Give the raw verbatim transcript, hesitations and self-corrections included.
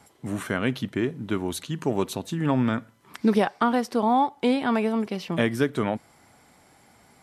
vous faire équiper de vos skis pour votre sortie du lendemain. Donc il y a un restaurant et un magasin de location. Exactement.